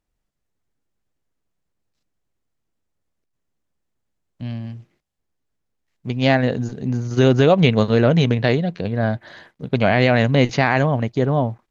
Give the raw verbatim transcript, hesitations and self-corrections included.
Ừ. Mình nghe là d- dưới, dưới góc nhìn của người lớn thì mình thấy nó kiểu như là con nhỏ Ariel này nó mê trai đúng không, này kia đúng không.